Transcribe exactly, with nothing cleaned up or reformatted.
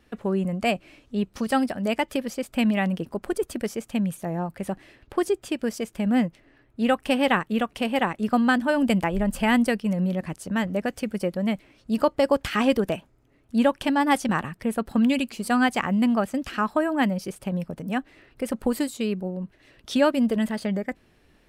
보이는데 이 부정적 네거티브 시스템이라는 게 있고 포지티브 시스템이 있어요. 그래서 포지티브 시스템은 이렇게 해라, 이렇게 해라, 이것만 허용된다 이런 제한적인 의미를 갖지만 네거티브 제도는 이것 빼고 다 해도 돼. 이렇게만 하지 마라. 그래서 법률이 규정하지 않는 것은 다 허용하는 시스템이거든요. 그래서 보수주의 뭐 기업인들은 사실 내가